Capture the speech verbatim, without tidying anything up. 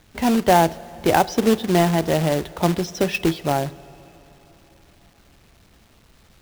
Wenn ein Kandidat die absolute Mehrheit erhält, kommt es zur Stichwahl.